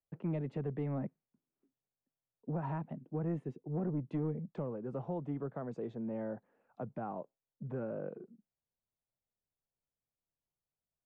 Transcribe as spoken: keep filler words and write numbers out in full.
looking at each other being like, what happened? What is this? What are we doing? Totally. There's a whole deeper conversation there about the